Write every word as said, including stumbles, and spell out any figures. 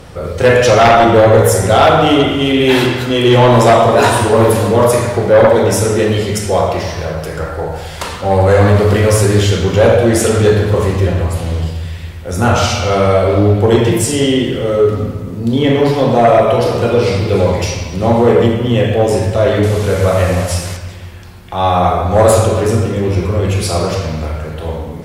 Trepča radi, Beograd se gradi, ili, ili ono zapravo su govorili Crnogorci kako Beograd i Srbija njih eksploatišu, jel te, kako ovaj, oni doprinose više budžetu i Srbija tu profitira na osnovu njih. Znaš, u politici nije nužno da to što predlažeš bude logično. Mnogo je bitnije poziv taj i upotreba emocija. A mora se to priznati Milu Đukanoviću sadašnjem, dakle, to